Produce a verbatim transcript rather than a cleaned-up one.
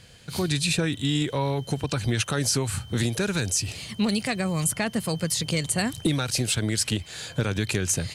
Kładzie dzisiaj i o kłopotach mieszkańców w interwencji. Monika Gałązka, T V P trzy Kielce. I Marcin Przemirski, Radio Kielce.